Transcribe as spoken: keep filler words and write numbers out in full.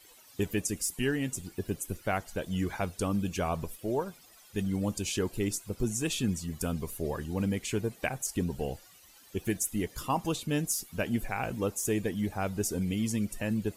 If it's experience, if it's the fact that you have done the job before, then you want to showcase the positions you've done before. You want to make sure that that's skimmable. If it's the accomplishments that you've had, let's say that you have this amazing ten to